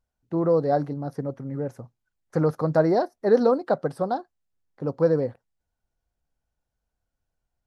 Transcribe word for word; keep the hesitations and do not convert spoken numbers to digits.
futuro de alguien más en otro universo, ¿se los contarías? Eres la única persona que lo puede ver.